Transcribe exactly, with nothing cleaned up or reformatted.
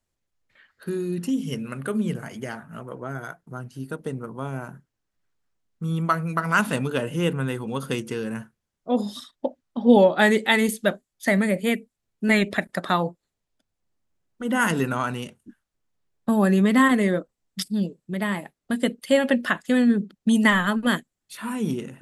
คือที่เห็นมันก็มีหลายอย่างนะแบบว่าบางทีก็เป็นแบบว่ามีบางบางร้านใส่มะเขือเทศมาเลยผมก็เคยเจอนะโอ้โอ้โหอันนี้อันนี้แบบใส่มะเขือเทศในผัดกะเพราไม่ได้เลยเนาะอันนี้โอ้โหอันนี้ไม่ได้เลยแบบอื้อหือไม่ได้อะมะเขือเทศมันเป็นผักที่มันมีน้ำอ่ะใช่